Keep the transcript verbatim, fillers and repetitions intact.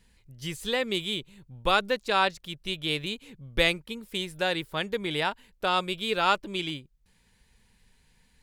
जिसलै मिगी बद्ध चार्ज कीती गेदी बैंकिंग फीसा दा रिफंड मिलेआ तां मिगी राह्त मिली।